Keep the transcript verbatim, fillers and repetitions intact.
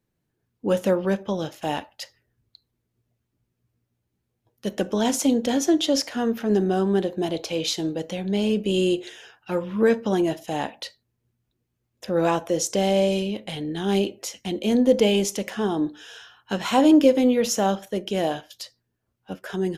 with a ripple effect. That the blessing doesn't just come from the moment of meditation, but there may be a rippling effect throughout this day and night and in the days to come of having given yourself the gift of coming